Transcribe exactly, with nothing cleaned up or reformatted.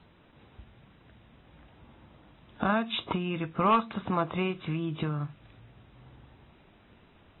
а четыре. Просто смотреть видео.